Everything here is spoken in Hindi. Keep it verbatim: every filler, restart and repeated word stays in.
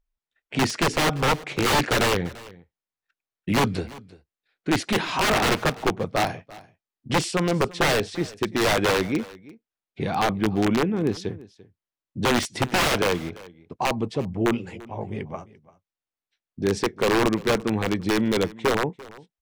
कि इसके साथ बहुत खेल करे युद्ध, तो इसकी हर हरकत को पता है। जिस समय बच्चा ऐसी स्थिति आ जाएगी कि आप जो बोले ना, जैसे जब स्थिति आ जाएगी तो आप बच्चा बोल नहीं पाओगे बात। जैसे करोड़ रुपया तुम्हारी जेब में रखे हो